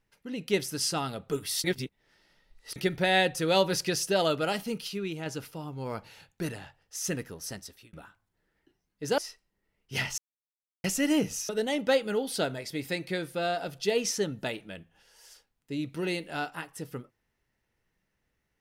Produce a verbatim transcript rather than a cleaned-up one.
really gives the song a boost compared to Elvis Costello, but I think Huey has a far more bitter, cynical sense of humor. Is that? Yes. Yes, it is. But the name Bateman also makes me think of, uh, of Jason Bateman, the brilliant uh, actor from